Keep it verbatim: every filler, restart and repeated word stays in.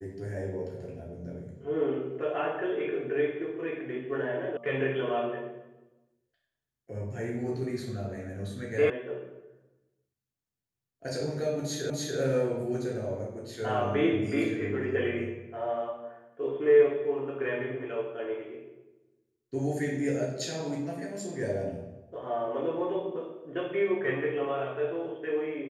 एक तो है ही बहुत खतरनाक बंदा भाई। हम्म पर आजकल एक ड्रेक के ऊपर एक डिस बनाया ना केंड्रिक लमार ने। अ, भाई वो तो नहीं सुना भाई मैंने, उसमें क्या है? एंथम। अच्छा उनका कुछ कुछ अ, वो चला होगा कुछ हाँ बीफ बीफ बीफ थी थोड़ी उनकी चली थोड़ी थी। बहुत। हाँ तो उसमें उसको मतलब ग्रैमी भी मिला उस गाने के लिए। तो वो फिर ये अच्छा वो इतना फेमस हो गया गाना। हाँ मतलब वो तो ब- जब भी वो केंड्रिक लमार आता है तो उससे वही